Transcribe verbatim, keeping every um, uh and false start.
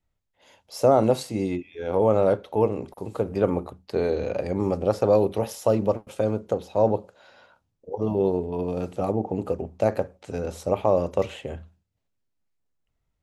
بس انا عن نفسي، هو انا لعبت كون كونكر دي لما كنت ايام المدرسه بقى، وتروح السايبر فاهم انت واصحابك تقعدوا تلعبوا كونكر وبتاع، كانت الصراحه طرش يعني.